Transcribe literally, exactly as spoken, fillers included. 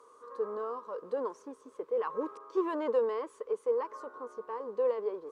nord de Nancy. Ici, c'était la route qui venait de Metz et c'est l'axe principal de la vieille ville.